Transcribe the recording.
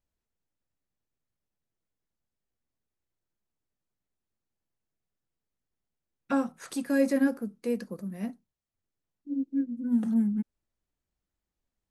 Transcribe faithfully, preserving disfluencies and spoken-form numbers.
あ、吹き替えじゃなくてってことね。うんうんうんうんうん。